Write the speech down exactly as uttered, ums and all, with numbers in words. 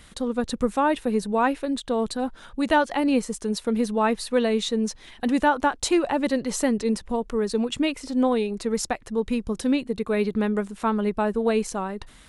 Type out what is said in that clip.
Oliver to provide for his wife and daughter without any assistance from his wife's relations, and without that too evident descent into pauperism which makes it annoying to respectable people to meet the degraded member of the family by the wayside.